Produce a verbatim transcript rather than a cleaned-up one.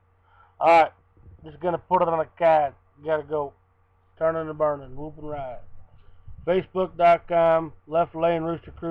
Alright, just gonna put it on a card. Gotta go. Turning and burning, whoop and ride. Facebook dot com, Left Lane Rooster Crew.